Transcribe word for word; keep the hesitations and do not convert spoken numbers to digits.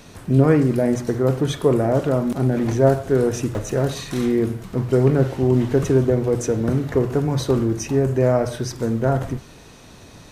Noi, la Inspectoratul Școlar, am analizat uh, situația și împreună cu unitățile de învățământ căutăm o soluție de a suspenda activitatea.